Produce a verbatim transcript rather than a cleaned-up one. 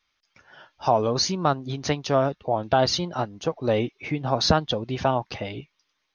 何老師問現正在黃大仙銀竹里勸學生早啲返屋企